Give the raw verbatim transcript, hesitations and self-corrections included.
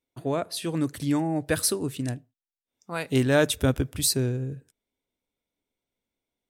roi sur nos clients perso au final. Ouais. Et là, tu peux un peu plus... Euh...